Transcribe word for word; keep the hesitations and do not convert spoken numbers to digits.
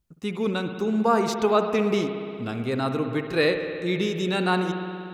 ಇವತ್ತಿಗೂ ನಂಗ್ ತುಂಬಾ ಇಷ್ಟವಾದ್ ತಿಂಡಿ. ನಂಗೇನಾದ್ರೂ ಬಿಟ್ರೆ ಇಡೀ ದಿನ ನಾನ್